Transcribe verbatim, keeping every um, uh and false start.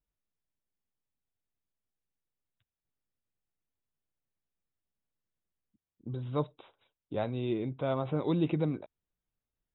بالظبط. يعني انت مثلا قول لي كده من